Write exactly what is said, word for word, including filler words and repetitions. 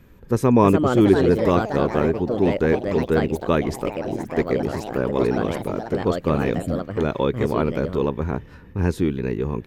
Tätä samaa niin syyllisyyden taakkaa tai niin tuntee, tuntee niin kaikista tekemisistä ja valinnoista, että koskaan ei ole elää oikein, vaan aina täytyy olla vähän, vähän syyllinen johonkin.